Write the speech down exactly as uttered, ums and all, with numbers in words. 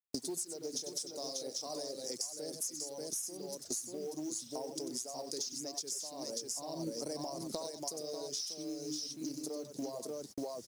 Instituțiile de cercetare ale experților, zboruri autorizate și necesare. Am remarcat și intrări cu